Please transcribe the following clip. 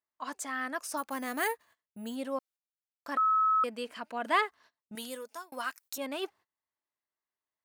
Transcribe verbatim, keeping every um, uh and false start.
अचानक सपनामा मेरो देखा पर्दा मेरो त वाक्य नै